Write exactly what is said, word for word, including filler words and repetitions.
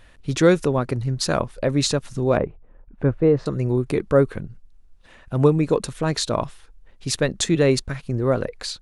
He drove the wagon himself every step of the way, for fear something would get broken. And when we got to Flagstaff, he spent two days packing the relics.